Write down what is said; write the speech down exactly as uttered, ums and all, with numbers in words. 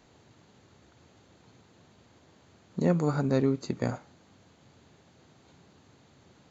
я благодарю тебя